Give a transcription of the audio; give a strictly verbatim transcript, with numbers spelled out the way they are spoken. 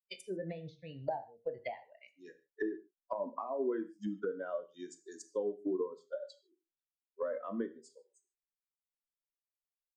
to the mainstream level, put it that way. Yeah. It, um, I always use the analogy, it's, it's soul food or it's fast food, right? I'm making soul food.